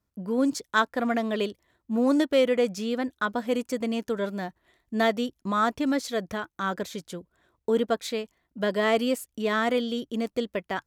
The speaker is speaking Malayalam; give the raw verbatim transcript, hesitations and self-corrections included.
ഗൂഞ്ച് ആക്രമണങ്ങളിൽ മൂന്ന് പേരുടെ ജീവൻ അപഹരിച്ചതിനെ തുടർന്ന് നദി മാധ്യമശ്രദ്ധ ആകർഷിച്ചു, ഒരുപക്ഷേ ബഗാരിയസ് യാരെല്ലി ഇനത്തിൽപ്പെട്ട